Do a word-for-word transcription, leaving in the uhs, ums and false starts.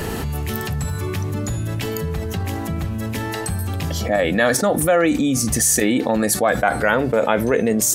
Okay, now it's not very easy to see on this white background, but I've written in